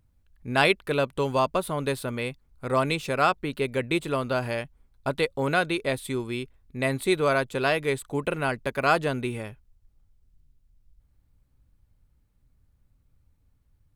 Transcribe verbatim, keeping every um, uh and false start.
Night club ਤੋਂ ਵਾਪਸ ਆਉਂਦੇ ਸਮੇਂ ਰੌਨੀ ਸ਼ਰਾਬ ਪੀ ਕੇ ਗੱਡੀ ਚਲਾਉਂਦਾ ਹੈ ਅਤੇ ਉਨ੍ਹਾਂ ਦੀ ਐੱਸਯੂਵੀ ਨੈਂਸੀ ਦੁਆਰਾ ਚਲਾਏ ਗਏ ਸਕੂਟਰ ਨਾਲ ਟਕਰਾ ਜਾਂਦੀ ਹੈ।